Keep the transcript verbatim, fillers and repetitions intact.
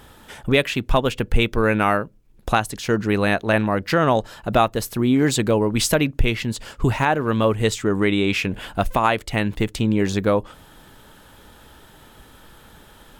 We actually published a paper in our Plastic Surgery Landmark Journal about this three years ago, where we studied patients who had a remote history of radiation uh, five, ten, fifteen years ago.